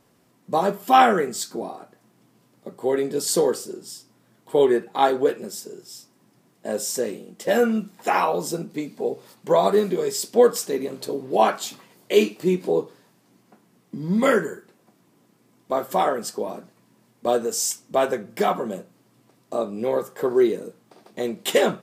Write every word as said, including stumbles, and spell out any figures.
by firing squad, according to sources, quoted eyewitnesses as saying ten thousand people brought into a sports stadium to watch eight people murdered by firing squad by the, by the government of North Korea. And Kim